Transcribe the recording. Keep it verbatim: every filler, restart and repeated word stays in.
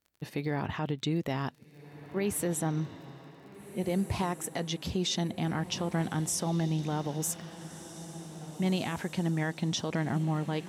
to figure out how to do that. Racism, it impacts education and our children on so many levels. Many African American children are more like